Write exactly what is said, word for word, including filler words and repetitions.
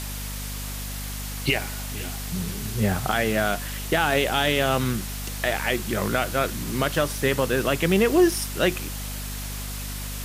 Yeah, yeah, yeah. I, uh, yeah, I, I, um, I, I, you know, not, not much else to say about it. Like, I mean, it was like.